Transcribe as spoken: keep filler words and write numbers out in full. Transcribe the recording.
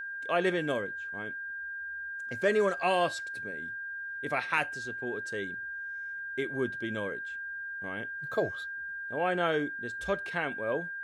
I live in Norwich, right? If anyone asked me if I had to support a team, it would be Norwich, right? Of course. Now I know there's Todd Cantwell,